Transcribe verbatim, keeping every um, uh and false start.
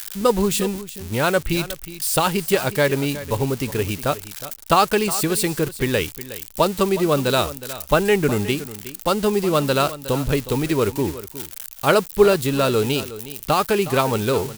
పద్మభూషణ్, జ్ఞానపీఠ్, సాహిత్య అకాడమీ బహుమతి గ్రహీత తాకళి శివశంకర్ పిళ్ళై పంతొమ్మిది వందల పన్నెండు నుండి పంతొమ్మిది వందల తొంభై తొమ్మిది వరకు అలప్పుళ జిల్లాలోని తాకళి గ్రామంలో